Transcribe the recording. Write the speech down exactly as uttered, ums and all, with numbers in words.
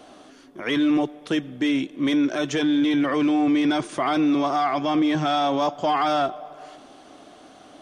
علم الطب من أجل العلوم نفعا وأعظمها وقعا،